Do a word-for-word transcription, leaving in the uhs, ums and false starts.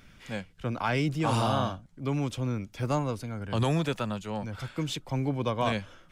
네. 그런 아이디어나 아. 너무 저는 대단하다고 생각을 해요. 아, 너무 대단하죠. 네, 가끔씩 광고 보다가 네.